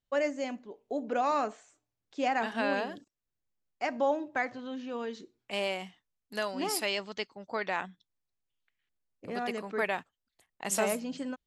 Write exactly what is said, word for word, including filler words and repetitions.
Por exemplo, o Bros, que era Aham. ruim, é bom perto dos de hoje, É. Não, isso né? aí eu vou ter que concordar. Eu E vou ter que olha, por... concordar. daí Essas. a gente não